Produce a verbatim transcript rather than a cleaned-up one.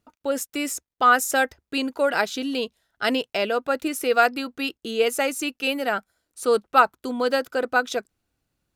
पसतीस पांसठ पिनकोड आशिल्लीं आनी ॲलोपथी सेवा दिवपी ईएसआयसी केंद्रां सोदपाक तूं मदत करपाक शक